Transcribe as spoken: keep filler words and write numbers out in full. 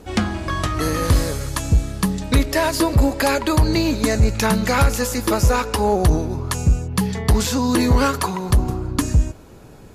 yeah. Nitazunguka dunia nitangaze sifa zako, uzuri wako